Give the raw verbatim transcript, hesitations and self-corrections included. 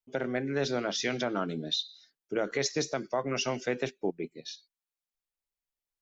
permet les donacions anònimes, però aquestes tampoc no són fetes públiques.